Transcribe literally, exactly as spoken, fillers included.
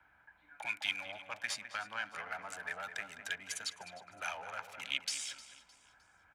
Continuó participando en programas de debate y entrevistas como "La Hora Phillips".